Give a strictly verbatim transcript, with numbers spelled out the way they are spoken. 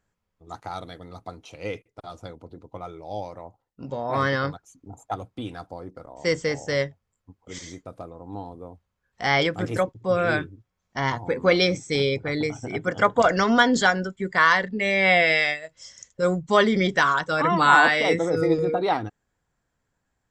la carne nella pancetta, sai, un po' tipo con l'alloro. Era tipo Buona. una, una scaloppina poi, però Sì, un sì, po', sì. un po' rivisitata a loro modo. Eh, io Anche i purtroppo, spaghetti. eh, que- Mamma quelli mia. sì, quelli sì. Purtroppo non mangiando più carne, sono un po' limitato Ah, ok, ormai come sei su... vegetariana?